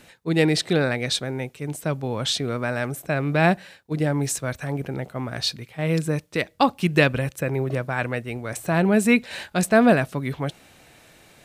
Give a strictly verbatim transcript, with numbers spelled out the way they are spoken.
ugyanis különleges vendégként Szabó Orsi ül velem szembe, ugye a Miss World Hungary-nek a második helyezettje, aki debreceni, ugye Vármegyénkből származik, aztán vele fogjuk most